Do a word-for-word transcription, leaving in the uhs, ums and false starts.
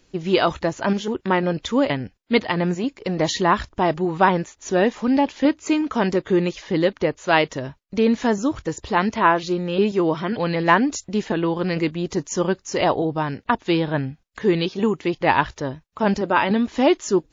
wie auch das Anjou-Meinonturen. Mit einem Sieg in der Schlacht bei Bouvines zwölfhundertvierzehn konnte König Philipp der Zweite den Versuch des Plantagenet Johann ohne Land die verlorenen Gebiete zurückzuerobern abwehren. König Ludwig der Achte konnte bei einem Feldzug